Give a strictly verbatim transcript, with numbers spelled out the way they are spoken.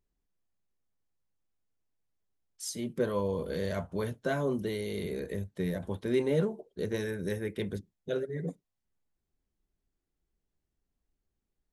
Sí, pero eh, apuestas donde este, aposté dinero desde, desde que empecé a ganar dinero.